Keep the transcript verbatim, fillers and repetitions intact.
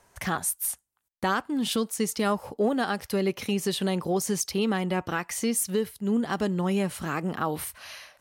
Podcasts. Datenschutz ist ja auch ohne aktuelle Krise schon ein großes Thema in der Praxis, wirft nun aber neue Fragen auf.